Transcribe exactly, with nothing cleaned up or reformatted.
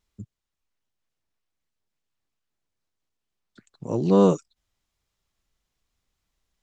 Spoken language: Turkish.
Valla